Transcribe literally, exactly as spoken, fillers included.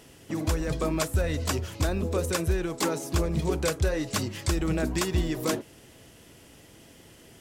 You were by my side, nine percent zero plus money, hold that tight. They don't believe it.